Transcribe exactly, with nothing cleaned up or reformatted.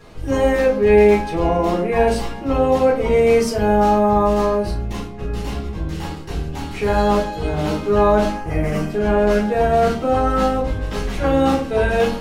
The victorious Lord is ours. Shout the God enthroned above, trumpet